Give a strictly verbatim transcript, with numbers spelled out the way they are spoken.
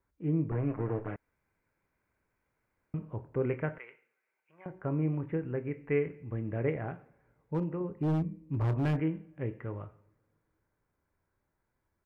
ᱤᱧ ᱵᱟᱹᱧ ᱜᱚᱲᱚ ᱫᱟᱲᱮᱭᱟᱜᱼᱟ ᱚᱠᱛᱚ ᱞᱮᱠᱟᱛᱮ ᱤᱧᱟᱹᱜ ᱠᱟᱹᱢᱤ ᱢᱩᱪᱟᱹᱫ ᱞᱟᱹᱜᱤᱫ ᱛᱮ ᱵᱟᱹᱧ ᱫᱟᱲᱮᱭᱟᱜᱼᱟ ᱩᱱᱫᱚ ᱤᱧ ᱵᱷᱟᱵᱽᱱᱟ ᱜᱤᱧ ᱟᱹᱭᱠᱟᱹᱣᱟ।